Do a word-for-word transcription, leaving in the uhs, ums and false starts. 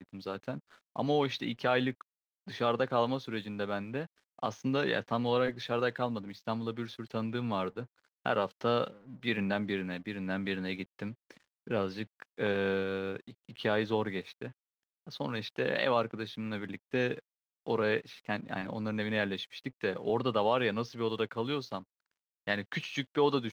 zaten. Ama o, işte, iki aylık dışarıda kalma sürecinde ben de aslında ya, tam olarak dışarıda kalmadım. İstanbul'da bir sürü tanıdığım vardı. Her hafta birinden birine, birinden birine gittim. Birazcık, eee, ik iki ay zor geçti. Sonra, işte, ev arkadaşımla birlikte oraya ş ken yani onların evine yerleşmiştik de orada da var ya nasıl bir odada kalıyorsam yani küçücük bir oda